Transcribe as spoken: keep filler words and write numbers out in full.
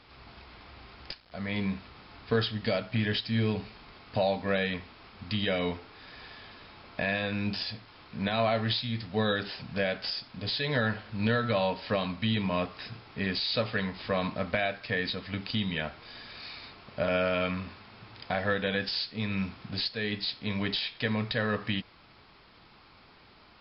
I mean, first we got Peter Steele, Paul Gray, Dio, and now I received word that the singer Nergal from Behemoth is suffering from a bad case of leukemia. Um, I heard that it's in the stage in which chemotherapy